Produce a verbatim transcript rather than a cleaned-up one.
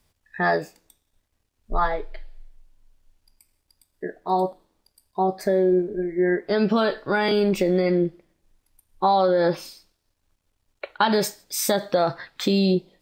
has like your auto, your input range, and then all this. I just set the key